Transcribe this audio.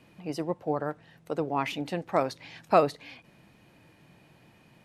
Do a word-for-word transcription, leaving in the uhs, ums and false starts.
He's a reporter for the Washington Post. Post.